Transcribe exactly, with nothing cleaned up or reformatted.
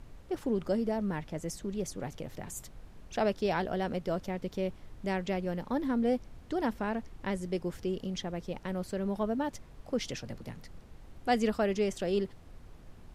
یک فرودگاهی در مرکز سوریه صورت گرفته است. شبکه العالم ادعا کرده که در جریان آن حمله دو نفر از به گفته این شبکه عناصر مقاومت کشته شده بودند. وزیر خارجه اسرائیل